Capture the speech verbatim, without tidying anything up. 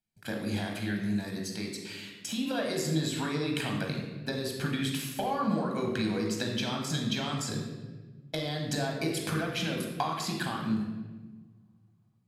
that we have here in the United States. Teva is an Israeli company that has produced far more opioids than Johnson and Johnson, and uh, its production of OxyContin